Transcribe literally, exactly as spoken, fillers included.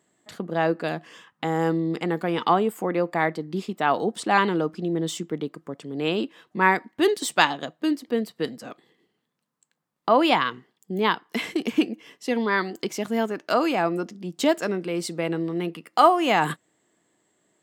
gebruiken. Um, en dan kan je al je voordeelkaarten digitaal opslaan. Dan loop je niet met een super dikke portemonnee. Maar punten sparen. Punten, punten, punten. Oh ja. Ja, zeg maar, ik zeg de hele tijd oh ja, omdat ik die chat aan het lezen ben. En dan denk ik, oh ja.